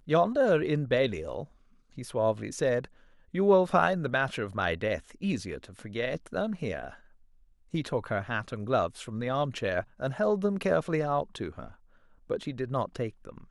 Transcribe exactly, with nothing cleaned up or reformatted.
"Yonder in Balliol," he suavely said, "you will find the matter of my death easier to forget than here." He took her hat and gloves from the armchair and held them carefully out to her, but she did not take them.